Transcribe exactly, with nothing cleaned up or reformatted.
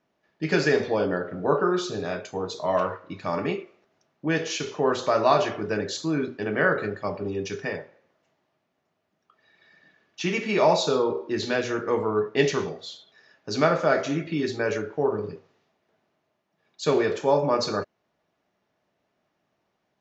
because they employ American workers and add towards our economy, which, of course, by logic would then exclude an American company in Japan. G D P also is measured over intervals. As a matter of fact, G D P is measured quarterly. So we have twelve months in our